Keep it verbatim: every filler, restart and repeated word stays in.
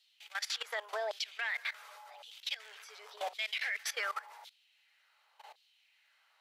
While she's unwilling to run, I can kill Mitsurugi and then her too.